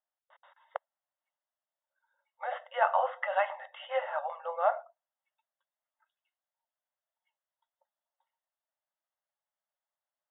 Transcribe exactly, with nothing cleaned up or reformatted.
Müsst ihr ausgerechnet hier herumlungern?